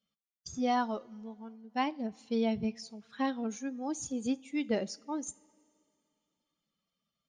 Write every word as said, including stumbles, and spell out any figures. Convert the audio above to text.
Pierre Morenval fait avec son frère jumeau ses études scolastique.